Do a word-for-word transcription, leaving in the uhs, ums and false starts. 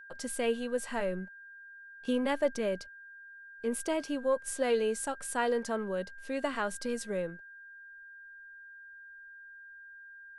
to say he was home. He never did. Instead he walked slowly, sock silent onward, through the house to his room.